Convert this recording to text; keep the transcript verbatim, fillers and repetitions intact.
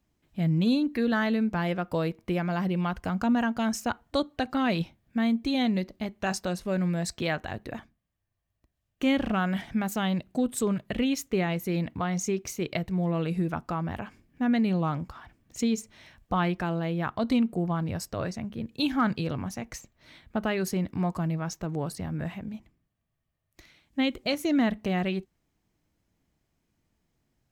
Ja niin kyläilyn päivä koitti ja mä lähdin matkaan kameran kanssa. Totta kai, mä en tiennyt, että tästä olisi voinut myös kieltäytyä. Kerran mä sain kutsun ristiäisiin vain siksi, että mulla oli hyvä kamera. Mä menin Lankaan, siis paikalle ja otin kuvan jos toisenkin, ihan ilmaiseksi. Mä tajusin mokani vasta vuosia myöhemmin. Näitä esimerkkejä riittää.